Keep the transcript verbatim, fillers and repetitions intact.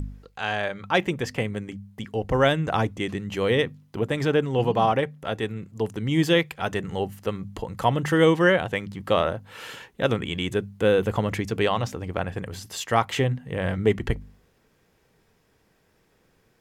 Um, I think this came in the, the upper end. I did enjoy it. There were things I didn't love about it. I didn't love the music. I didn't love them putting commentary over it. I think you've got to... Yeah, I don't think you needed the, the commentary, to be honest. I think if anything, it was a distraction. Yeah, maybe pick...